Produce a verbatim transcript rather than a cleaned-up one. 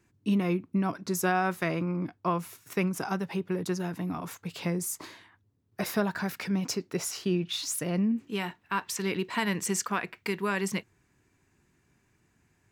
you know, not deserving of things that other people are deserving of, because I feel like I've committed this huge sin. Yeah, absolutely. Penance is quite a good word, isn't it?